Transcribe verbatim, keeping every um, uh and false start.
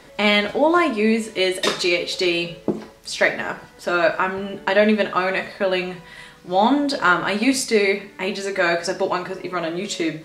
and all I use is a G H D straightener. So I'm, I don't even own a curling wand. Um, I used to ages ago because I bought one because everyone on YouTube